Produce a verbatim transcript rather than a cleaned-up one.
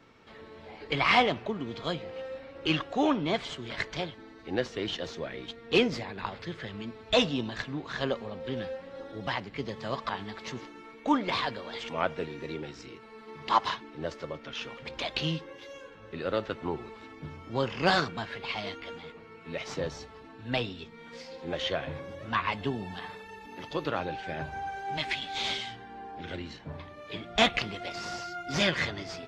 العالم كله يتغير، الكون نفسه يختلف، الناس تعيش أسوأ عيش. انزع العاطفة من أي مخلوق خلقه ربنا، وبعد كده توقع إنك تشوف كل حاجة وحشة. معدل الجريمة يزيد طبعا، الناس تبطل شغل بالتأكيد، الإرادة تموت، والرغبة في الحياة كمان، الإحساس ميت، المشاعر معدومة، القدرة على الفعل مفيش، الغريزة الأكل بس زي الخنازير.